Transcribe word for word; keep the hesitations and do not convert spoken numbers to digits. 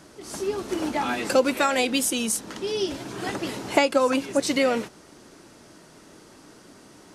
Kobe found A B Cs. Hey Kobe, what you doing?